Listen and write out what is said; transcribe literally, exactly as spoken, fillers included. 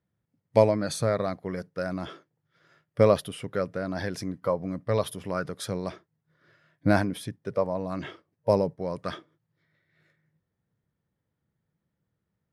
palomies sairaankuljettajana, pelastussukeltajana Helsingin kaupungin pelastuslaitoksella, nähnyt sitten tavallaan palopuolta